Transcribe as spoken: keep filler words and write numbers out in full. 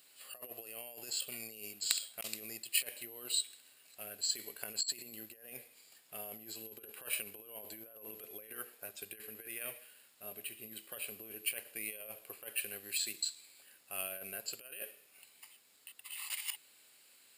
probably all this one needs. Um, you'll need to check yours uh, to see what kind of seating you're getting. Um, use a little bit of Prussian blue. I'll do that a little bit later. That's a different video. Uh, but you can use Prussian blue to check the uh, perfection of your seats. Uh, and that's about it.